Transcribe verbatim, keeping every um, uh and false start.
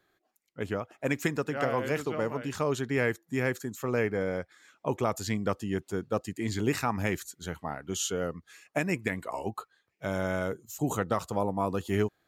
Weet je wel? En ik vind dat ik ja, daar ook recht op heb. Want die gozer die heeft, die heeft in het verleden ook laten zien dat hij het, dat hij het in zijn lichaam heeft, zeg maar. Dus, um, en ik denk ook, uh, vroeger dachten we allemaal dat je heel